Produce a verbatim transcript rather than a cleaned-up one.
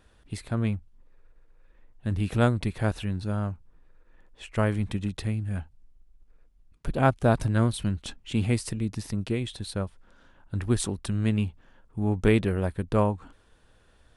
He's coming. And he clung to Catherine's arm, striving to detain her. But at that announcement she hastily disengaged herself and whistled to Minnie, who obeyed her like a dog.